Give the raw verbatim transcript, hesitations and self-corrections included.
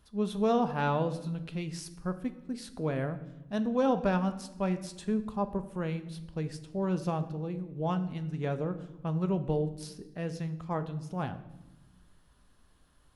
It was well housed in a case perfectly square and well balanced by its two copper frames placed horizontally, one in the other, on little bolts as in Cardan's lamp.